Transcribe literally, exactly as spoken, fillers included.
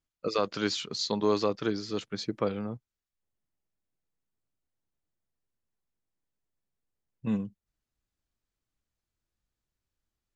As atrizes, são duas atrizes as principais, não é? Hum.